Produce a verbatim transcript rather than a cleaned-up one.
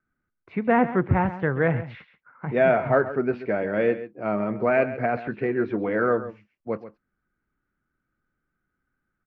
Too bad for Pastor Rich. Yeah, heart for this guy, right? Um, I'm glad Pastor Tater's aware of what's